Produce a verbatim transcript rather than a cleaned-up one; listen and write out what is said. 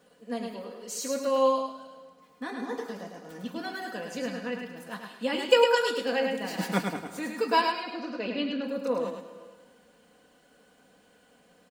何こう仕事なんなんて書いてあったかな、ニコ生だから字が流れてきますか。あ、やり手おかみって書かれてたらすっごい番組のこととかイベントのことを